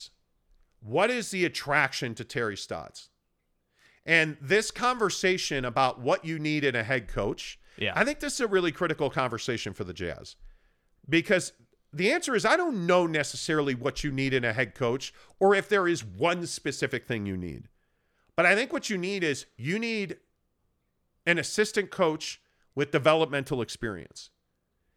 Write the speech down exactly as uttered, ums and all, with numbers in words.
What is the attraction to Terry Stotts? And this conversation about what you need in a head coach, yeah. I think this is a really critical conversation for the Jazz. Because the answer is I don't know necessarily what you need in a head coach or if there is one specific thing you need. But I think what you need is you need an assistant coach with developmental experience.